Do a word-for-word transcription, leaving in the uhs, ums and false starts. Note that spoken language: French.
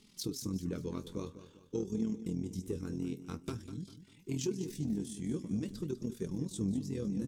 Au sein du laboratoire Orient et Méditerranée à Paris, et Joséphine Le Sur, maître de conférence au Muséum